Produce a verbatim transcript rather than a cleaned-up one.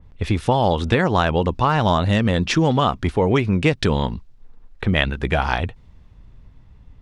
If he falls, they're liable to pile on him and chew him up before we can get to him," commanded the guide.